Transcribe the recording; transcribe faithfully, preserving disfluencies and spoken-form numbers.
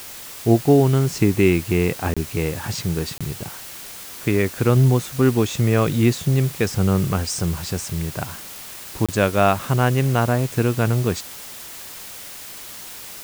오고 오는 세대에게 알게 하신 것입니다. 그의 그런 모습을 보시며 예수님께서는 말씀하셨습니다. 부자가 하나님 나라에 들어가는 것이